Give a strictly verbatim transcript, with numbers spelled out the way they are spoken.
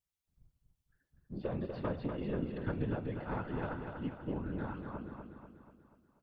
Seine zweite Ehe mit Camilla Beccaria blieb ohne Nachkommen.